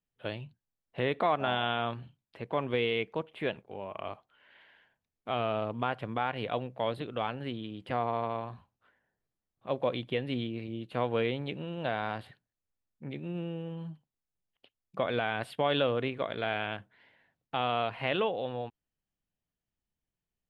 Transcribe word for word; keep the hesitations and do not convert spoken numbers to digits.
Đấy. Thế còn Ờ, à, thế còn về cốt truyện của uh, ba chấm ba thì ông có dự đoán gì cho ông có ý kiến gì cho với những à, những gọi là spoiler đi, gọi là ờ, hé lộ